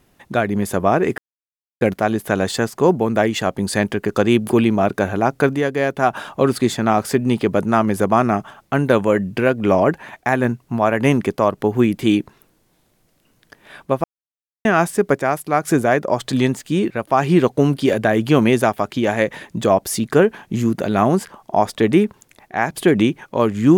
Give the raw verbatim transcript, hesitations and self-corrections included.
گاڑی میں سوار ایک اڑتالیس سالہ شخص کو بوندائی شاپنگ سینٹر کے قریب گولی مار کر ہلاک کر دیا گیا تھا اور اس کی شناخت سڈنی کے بدنام زبانہ under world drug lord Alan مورڈین کے طور پر ہوئی تھی۔ آج سے پچاس لاکھ سے زائد آسٹریلینز کی رفاہی رقوم کی ادائیگیوں میں اضافہ کیا ہے۔ جاب سیکر، یوتھ الاؤنس، آسٹڈی، ایپ اسٹڈی اور یوتھ